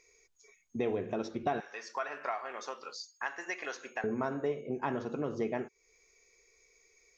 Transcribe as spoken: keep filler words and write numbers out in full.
de vuelta al hospital. Entonces, ¿cuál es el trabajo de nosotros? Antes de que el hospital mande, a nosotros nos llegan